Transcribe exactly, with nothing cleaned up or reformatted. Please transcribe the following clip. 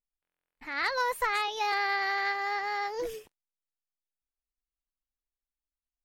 Halo sayang.